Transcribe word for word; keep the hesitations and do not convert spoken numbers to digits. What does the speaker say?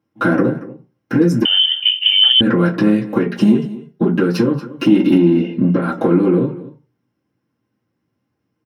Kado President rwatte kwedgi odoco ki i bar Kololo